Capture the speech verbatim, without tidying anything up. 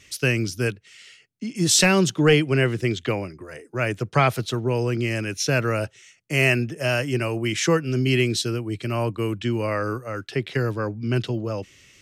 things that it sounds great when everything's going great, right? The profits are rolling in, et cetera. And, uh, you know, we shorten the meeting so that we can all go do our, our take care of our mental well.